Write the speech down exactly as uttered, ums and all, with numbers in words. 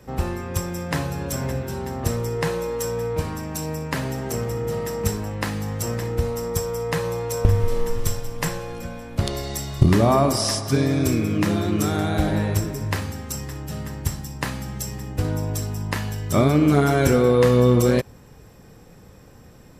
Lost in the night, a night of